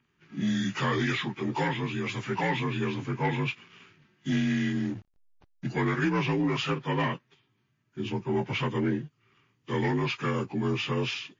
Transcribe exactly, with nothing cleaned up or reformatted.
i cada dia surten coses i has de fer coses i has de fer coses i, i quan arribes a una certa edat, que és el que m'ha passat a mi, t'adones que comences